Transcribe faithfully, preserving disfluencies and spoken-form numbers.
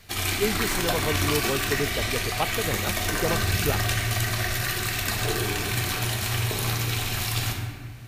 এই যে সিনেমা হলগুলো বয়স্কদের চাহিদাকে পাত্তা দেয় না, এটা আমার খুব লাগে।